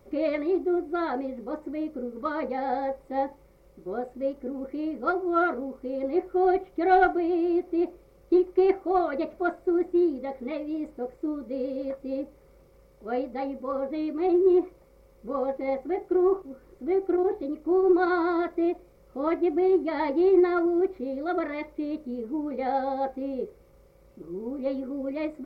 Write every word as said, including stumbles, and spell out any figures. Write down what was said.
Келиду заміж, бо свекрух бояться, бо свекрухи говорухи не хочуть робити, тільки ходять по сусідах невісток судити. Ой, дай Боже мені, Боже, свекрух, свекрусеньку мати, хоч би я їй научила врешті гуляти. Гуляй, гуляй,